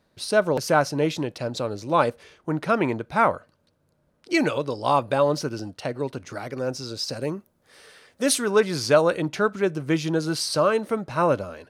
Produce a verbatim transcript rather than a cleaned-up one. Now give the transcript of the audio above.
several assassination attempts on his life when coming into power. You know, the law of balance that is integral to Dragonlance as a setting. This religious zealot interpreted the vision as a sign from Paladine,